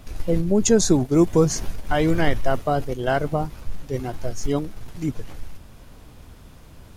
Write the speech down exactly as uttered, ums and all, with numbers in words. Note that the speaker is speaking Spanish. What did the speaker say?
En muchos subgrupos hay una etapa de larva de natación libre.